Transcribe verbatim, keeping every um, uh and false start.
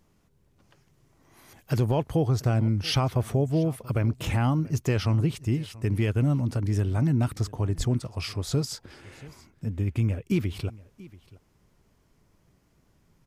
Also Wortbruch ist ein scharfer Vorwurf, aber im Kern ist der schon richtig, denn wir erinnern uns an diese lange Nacht des Koalitionsausschusses. Der ging ja ewig lang.